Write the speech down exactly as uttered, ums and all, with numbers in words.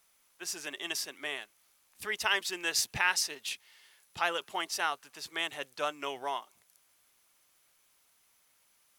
This is an innocent man. Three times in this passage, Pilate points out that this man had done no wrong.